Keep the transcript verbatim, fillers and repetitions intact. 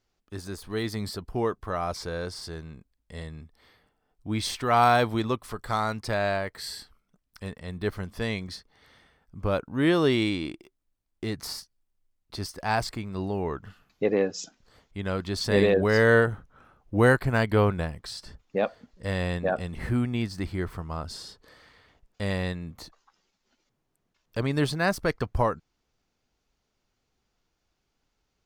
is this raising support process, and and we strive, we look for contacts and, and different things, but really it's just asking the Lord. It is. You know, just saying, where where can I go next? Yep. And yep. and who needs to hear from us? And I mean, there's an aspect of part